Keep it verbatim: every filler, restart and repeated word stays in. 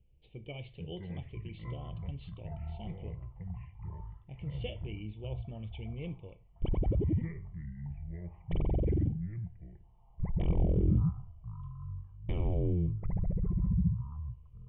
for Geist to automatically start and stop sampling. I can set these whilst monitoring the input.